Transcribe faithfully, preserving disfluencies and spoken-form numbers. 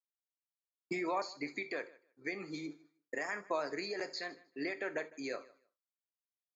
He was defeated when he ran for re-election later that year.